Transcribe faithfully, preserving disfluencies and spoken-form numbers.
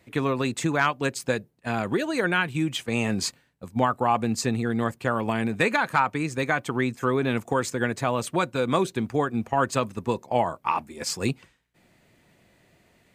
particularly two outlets that uh, really are not huge fans of Mark Robinson here in North Carolina. They got copies. They got to read through it. And, of course, they're going to tell us what the most important parts of the book are, obviously.